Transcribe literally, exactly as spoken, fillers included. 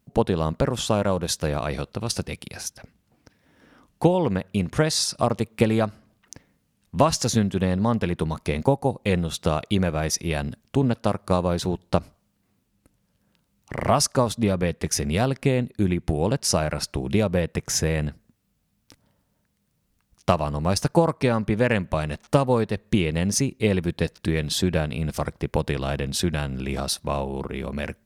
potilaan perussairaudesta ja aiheuttavasta tekijästä. Kolme In Press-artikkelia. Vastasyntyneen mantelitumakkeen koko ennustaa imeväisiän tunnetarkkaavaisuutta. Raskausdiabeteksen jälkeen yli puolet sairastuu diabetekseen. Tavanomaista korkeampi verenpainetavoite pienensi elvytettyjen sydäninfarktipotilaiden sydänlihasvauriomerkkejä.